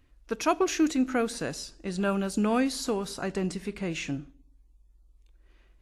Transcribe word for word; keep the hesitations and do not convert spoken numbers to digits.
The troubleshooting process is known as noise source identification.